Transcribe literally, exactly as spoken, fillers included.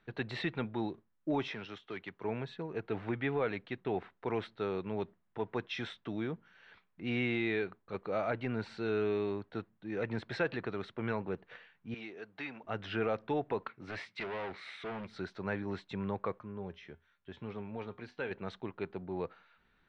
Это действительно был очень жестокий промысел. Это выбивали китов просто, ну вот, подчистую. И как один из, один из писателей, который вспоминал, говорит, и дым от жиротопок застилал солнце, и становилось темно, как ночью. То есть нужно, можно представить, насколько это было